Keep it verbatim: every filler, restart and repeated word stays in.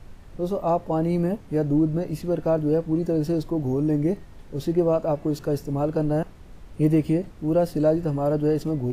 दोस्तों आप पानी में या दूध में इसी प्रकार जो है पूरी तरह से इसको घोल लेंगे। उसी के बाद आपको इसका इस्तेमाल करना है। ये देखिए पूरा शिलाजीत हमारा जो है इसमें घुल